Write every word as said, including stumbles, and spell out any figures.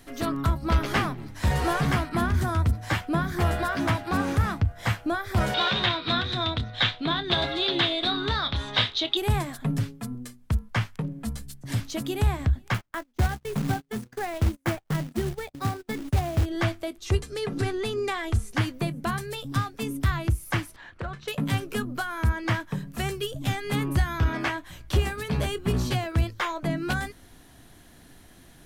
Jump off my hump, my hump, my hump, my hump, my hump, my hump, my hump, my hump, my hump, my lovely little lumps. Check it out, check it out. I drive these brothers crazy. I do it on the daily. They treat me really nicely. They buy me all these ices, Dolce and Gabbana, Fendi and Adana. Karen, they be sharing all their money.